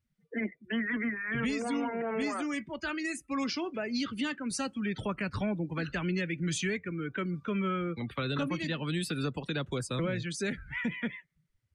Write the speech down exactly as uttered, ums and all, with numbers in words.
Bisous, bisous. Bisous, bisous. Et pour terminer ce Polo Show, bah, il revient comme ça tous les trois quatre ans, donc on va le terminer avec Monsieur A, comme, comme, comme, euh, donc, la dernière fois qu'il est... est revenu, ça nous a porté la poisse, hein. Ouais, je sais.